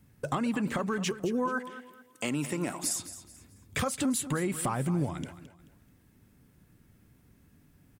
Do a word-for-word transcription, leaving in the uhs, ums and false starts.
uneven coverage, or anything else. Custom Spray five in one.